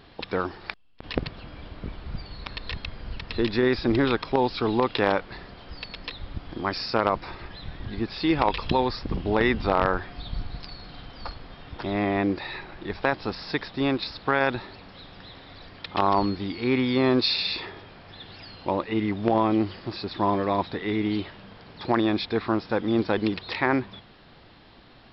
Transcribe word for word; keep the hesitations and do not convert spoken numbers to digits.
up there. Okay, Jason, here's a closer look at my setup. You can see how close the blades are, and if that's a sixty inch spread, um, the eighty inch, well, eighty-one, let's just round it off to eighty, twenty inch difference, that means I'd need ten